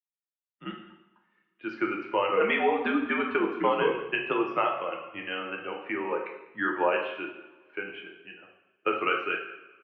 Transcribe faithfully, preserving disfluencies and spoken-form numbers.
Just because it's fun. I mean, well, do do it till it's fun, and until it's not fun, you know, and then don't feel like you're obliged to finish it. You know, that's what I say.